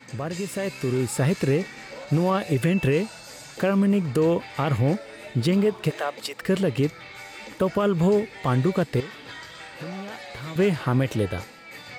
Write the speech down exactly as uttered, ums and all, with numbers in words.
ᱵᱟᱨᱜᱮᱥᱟᱭ ᱛᱩᱨᱩᱭ ᱥᱟᱹᱦᱤᱛ ᱨᱮ ᱱᱚᱣᱟ ᱤᱵᱷᱮᱱᱴ ᱨᱮ ᱠᱨᱟᱢᱱᱤᱠ ᱫᱚ ᱟᱨᱦᱚᱸ ᱡᱮᱜᱮᱫ ᱠᱷᱮᱛᱟᱵ ᱡᱤᱛᱠᱟᱹᱨ ᱞᱟᱹᱜᱤᱫ ᱴᱳᱯᱟᱞᱵᱷᱳ ᱯᱟᱹᱰᱩ ᱠᱟᱛᱮ ᱩᱱᱤᱭᱟᱜ ᱴᱷᱟᱣᱮ ᱦᱟᱢᱮᱴ ᱞᱮᱫᱟ ᱾